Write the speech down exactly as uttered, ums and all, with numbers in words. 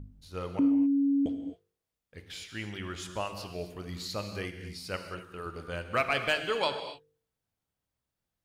is uh, one extremely responsible for the Sunday, December third event. Rabbi Bender, welcome.